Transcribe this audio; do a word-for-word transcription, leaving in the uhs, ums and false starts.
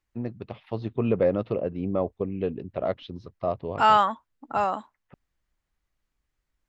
انك بتحفظي كل بياناته القديمة وكل الانتراكشنز بتاعته وهكذا. اه اه.